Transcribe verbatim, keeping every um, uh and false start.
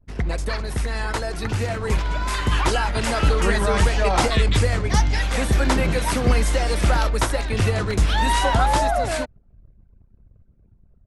Now don't it sound legendary? Liven up the resurrected, dead and buried. This for niggas who ain't satisfied with secondary. This for my sisters who